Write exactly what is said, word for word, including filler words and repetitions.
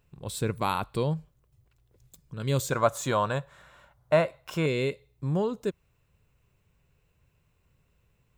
osservato, una mia osservazione, è che molte